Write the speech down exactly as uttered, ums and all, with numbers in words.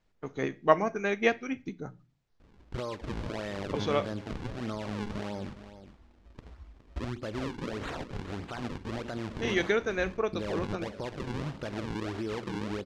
Ok, ¿vamos a tener guía turística? Pero, eh, o solo... no, no, un país como tan... Sí, yo quiero tener un protocolo tan...